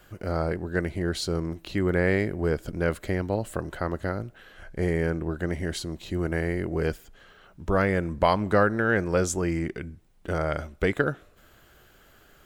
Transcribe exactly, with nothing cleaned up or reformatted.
Uh, we're going to hear some Q and A with Nev Campbell from Comic-Con, and we're going to hear some Q and A with Brian Baumgartner and Leslie uh, Baker.